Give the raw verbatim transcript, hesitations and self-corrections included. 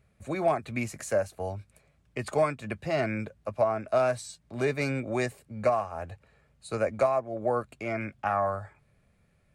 if we want to be successful, it's going to depend upon us living with God so that God will work in our